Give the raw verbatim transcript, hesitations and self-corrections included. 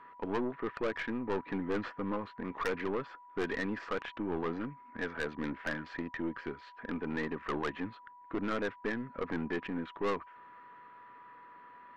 A little reflection will convince the most incredulous that any such dualism, as has been fancied to exist in the native religions, could not have been of indigenous growth.